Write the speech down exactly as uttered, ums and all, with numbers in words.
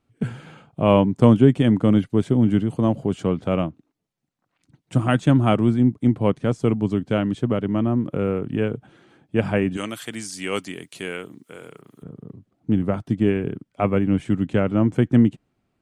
تا اونجایی که امکانش باشه اونجوری خودم خوشحال‌ترم، چون هرچی هم هر روز این این پادکست داره بزرگتر میشه برای منم یه یه هیجان خیلی زیادیه که می‌دونی وقتی که اولینو شروع کردم فکر نمی‌کردم